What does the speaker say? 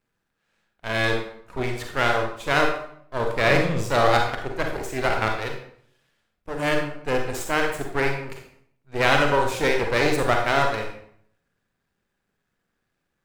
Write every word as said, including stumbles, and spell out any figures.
And Queen's Crown champ. Okay, mm. so I, I could definitely see that happening. But then they're, they're starting to bring the animal Shayna Baszler back, aren't they?